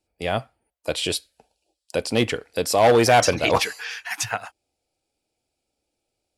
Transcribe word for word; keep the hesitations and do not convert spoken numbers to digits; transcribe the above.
Yeah, that's just, that's nature. That's always happened. That's nature.